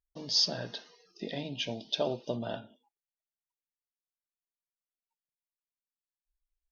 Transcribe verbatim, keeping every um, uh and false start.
and said, "The angel told the man."